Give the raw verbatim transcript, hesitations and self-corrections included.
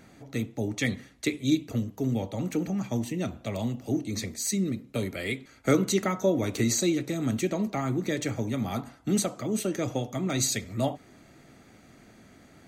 地暴政，藉以同共和黨總統候選人特朗普形成鮮明對比。響芝加哥為期四日嘅民主黨大會嘅最後一晚，五十九歲嘅賀錦麗承諾